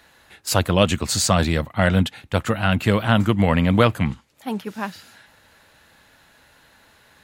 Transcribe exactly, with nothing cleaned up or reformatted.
Psychological Society of Ireland, Doctor Anne Keogh. Anne, good morning and welcome. Thank you, Pat.